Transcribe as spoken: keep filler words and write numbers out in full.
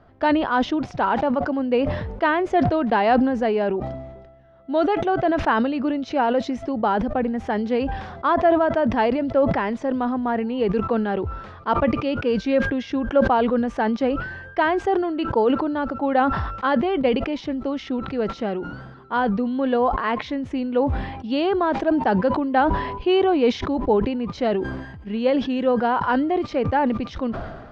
కానీ ఆ shoot start అవ్వకముందే క్యాన్సర్తో డయాగ్నోజ్ అయ్యారు. మొదట్లో తన ఫ్యామిలీ గురించి ఆలోచిస్తూ బాధపడిన సంజయ్ ఆ తర్వాత ధైర్యంతో క్యాన్సర్ మహమ్మారిని ఎదుర్కొన్నారు. అప్పటికే కేజీఎఫ్ టూ షూట్లో పాల్గొన్న సంజయ్ క్యాన్సర్ నుండి కోలుకున్నాక కూడా అదే డెడికేషన్తో షూట్కి వచ్చారు. ఆ దుమ్ములో యాక్షన్ సీన్లో ఏ మాత్రం తగ్గకుండా హీరో యష్కు పోటీనిచ్చారు. రియల్ హీరోగా అందరి చేత అనిపించుకుంటారు.